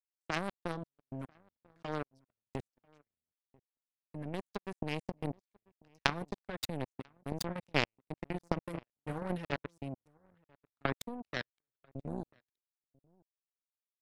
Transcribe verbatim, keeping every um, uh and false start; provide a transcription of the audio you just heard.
In the midst of this nascent industry, talented cartoonist Winsor McCay introduced something no one had ever seen before: cartoon characters by movie.